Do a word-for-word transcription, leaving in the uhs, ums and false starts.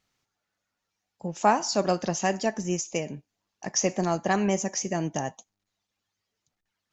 Ho fa sobre el traçat ja existent, excepte en el tram més accidentat.